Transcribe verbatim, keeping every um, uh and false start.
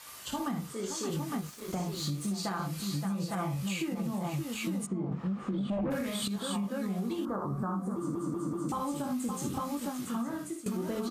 充满自信，但实际上实际上却在屈服。许多人许多人努力的武装自己，包装自己，包装，好让自己不被